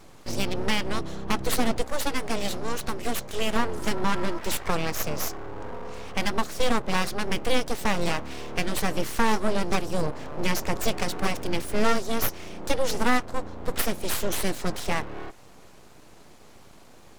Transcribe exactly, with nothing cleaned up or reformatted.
γεννημένο από τους ερωτικούς αναγκαλισμούς των πιο σκληρών δαιμόνων της κόλασης. Ένα μοχθήρο πλάσμα με τρία κεφάλια, ενός αδιφάγου λιονταριού, μιας κατσίκας που έφτιανε φλόγες και ενός δράκου που ξεφυσούσε φωτιά.